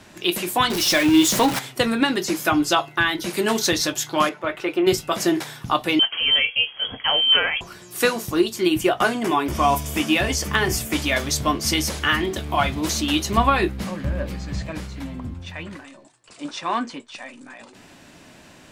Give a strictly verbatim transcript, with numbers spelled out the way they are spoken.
If you find the show useful, then remember to thumbs up, and you can also subscribe by clicking this button up in. Feel free to leave your own Minecraft videos as video responses, and I will see you tomorrow. Oh look, there's a skeleton in chainmail. Enchanted chainmail.